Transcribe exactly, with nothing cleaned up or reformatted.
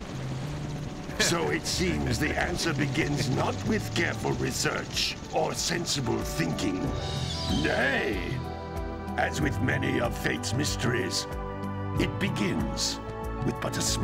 So it seems the answer begins not with careful research or sensible thinking. Nay, as with many of fate's mysteries, it begins with but a small